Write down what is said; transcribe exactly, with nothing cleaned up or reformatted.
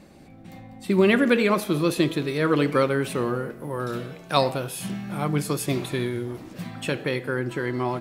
See, when everybody else was listening to the Everly Brothers or, or Elvis, I was listening to Chet Baker and Jerry Mulligan.